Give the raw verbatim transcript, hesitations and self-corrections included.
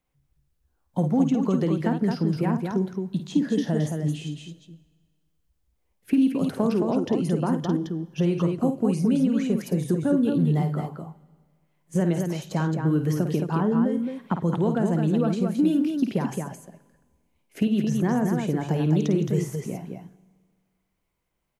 Obudził go delikatny szum wiatru i cichy szelest liści. Filip otworzył oczy i zobaczył, że jego pokój zmienił się w coś zupełnie innego. Zamiast ścian były wysokie palmy, a podłoga zamieniła się w miękki piasek. Filip znalazł się na tajemniczej wyspie.